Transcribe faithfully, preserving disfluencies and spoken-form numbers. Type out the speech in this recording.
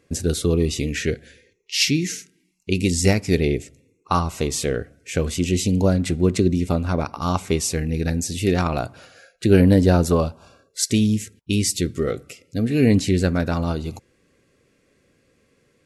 词的缩略形式 Chief Executive Officer 首席执行官，只不过这个地方他把 Officer 那个单词去掉了。这个人呢叫做 Steve Easterbrook。那么这个人其实在麦当劳已经